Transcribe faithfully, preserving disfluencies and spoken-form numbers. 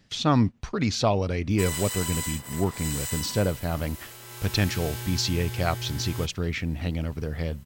some pretty solid idea of what they're going to be working with instead of having potential B C A caps and sequestration hanging over their head